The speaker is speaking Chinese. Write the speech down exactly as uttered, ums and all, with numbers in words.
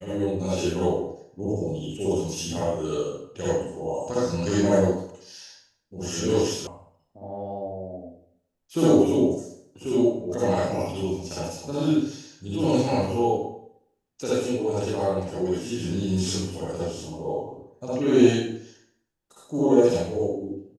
那如果它结构，如果你做成其他的标准的话，它可能可以卖到五十六十啊。哦。所以我就，所以我干嘛要把它做成香肠？但是你做成香肠的时候，再经过那些大量调味，其实你已经吃不出来它是什么肉了。那对顾客来讲，我